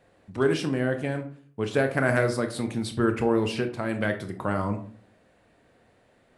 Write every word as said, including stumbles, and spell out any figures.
British American, which that kind of has like some conspiratorial shit tying back to the crown.